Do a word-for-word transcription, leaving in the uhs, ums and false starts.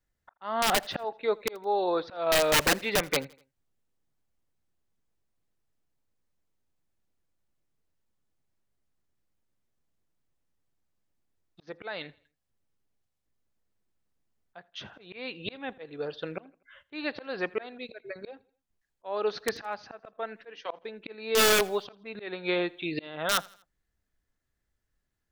हाँ अच्छा, okay okay, वो बंजी जंपिंग। जिपलाइन। अच्छा, ये ये मैं पहली बार सुन रहा हूँ। ठीक है, चलो जिपलाइन भी कर लेंगे। और उसके साथ साथ अपन फिर शॉपिंग के लिए वो सब भी ले लेंगे चीजें, है ना।